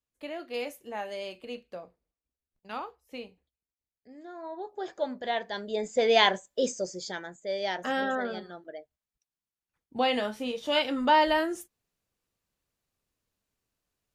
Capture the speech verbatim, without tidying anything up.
Creo que es la de cripto, ¿no? Sí. No, vos puedes comprar también C D Rs, eso se llaman C D Rs, no me salía el Ah, nombre. bueno, sí, yo en Balance